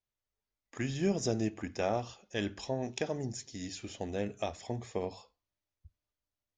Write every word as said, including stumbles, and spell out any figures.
Plusieurs années plus tard, elle prend Karminski sous son aile à Francfort.